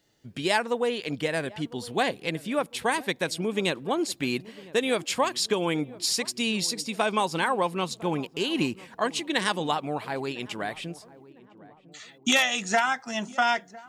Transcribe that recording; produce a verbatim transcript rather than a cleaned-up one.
be out of the way and get out of people's way. And if you have traffic that's moving at one speed, then you have trucks going sixty, sixty-five miles an hour, while everyone else is going eighty. Aren't you going to have a lot more highway interactions? Yeah, exactly. In fact,